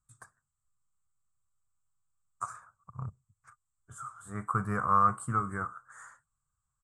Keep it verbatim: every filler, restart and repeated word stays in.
J'ai codé un keylogger.